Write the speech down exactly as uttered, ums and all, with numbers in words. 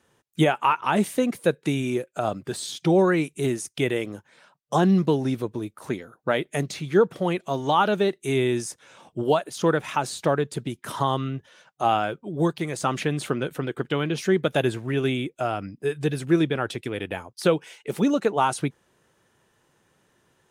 Yeah, I, I think that the um, the story is getting unbelievably clear, right? And to your point, a lot of it is what sort of has started to become uh, working assumptions from the from the crypto industry, but that is really um, th- that has really been articulated now. So if we look at last week.